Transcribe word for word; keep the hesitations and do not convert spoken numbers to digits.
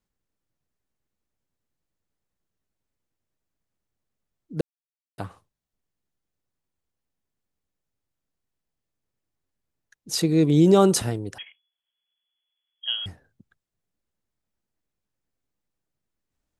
아, 지금 이 년 차입니다.